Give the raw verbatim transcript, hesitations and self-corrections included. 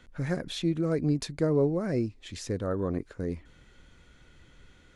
"Perhaps you'd like me to go away," she said ironically.